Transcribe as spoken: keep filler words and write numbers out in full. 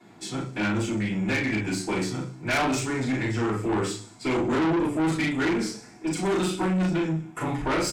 and this would be negative displacement. Now the spring's going to exert a force. So where will the force be greatest? It's where the spring has been compressed